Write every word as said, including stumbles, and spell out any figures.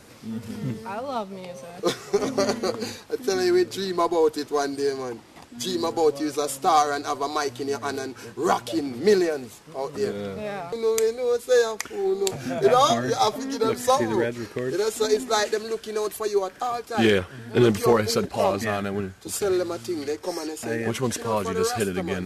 Mm-hmm. I love music. I tell you, we dream about it one day, man. Dream about you as a star and have a mic in your hand and rocking millions out there. Yeah. You know, you know, say, you know, you know, you have to give them something. You know, so it's like them looking out for you at all times. Yeah, and then before I said pause on it. When to sell them a thing, they come and they say, which one's pause? You just hit it again.